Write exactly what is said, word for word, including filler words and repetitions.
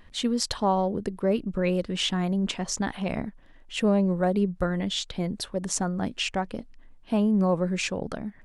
She was tall, with a great braid of shining chestnut hair, showing ruddy burnished tints where the sunlight struck it, hanging over her shoulder.